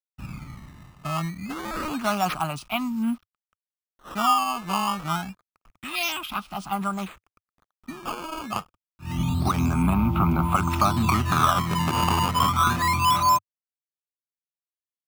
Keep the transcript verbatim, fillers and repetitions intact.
Ähm, wie soll das alles enden? So, so, so. Wer schafft das also nicht? When the men from the Volkswagen Group arrived at the